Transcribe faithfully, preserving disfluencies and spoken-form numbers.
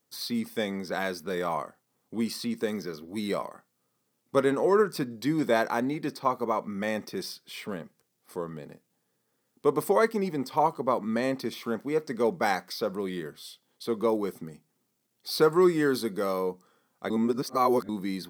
see things as they are. We see things as we are. But in order to do that, I need to talk about mantis shrimp for a minute. But before I can even talk about mantis shrimp, we have to go back several years. So go with me. Several years ago, I remember the Star Wars movies